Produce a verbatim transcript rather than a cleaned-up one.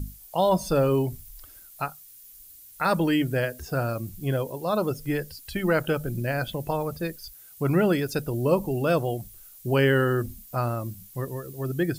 also, I, I believe that, um, you know, a lot of us get too wrapped up in national politics when really it's at the local level where, um, where, where, where the biggest